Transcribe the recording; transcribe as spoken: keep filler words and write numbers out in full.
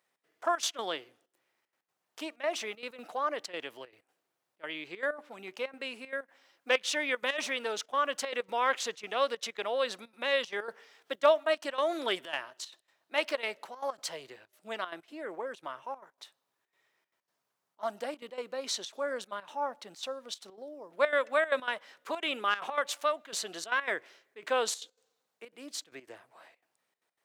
Personally, keep measuring even quantitatively. Are you here when you can be here? Make sure you're measuring those quantitative marks that you know that you can always measure, but don't make it only that. Make it a qualitative. When I'm here, where's my heart? On a day-to-day basis, where is my heart in service to the Lord? Where, where am I putting my heart's focus and desire? Because it needs to be that way.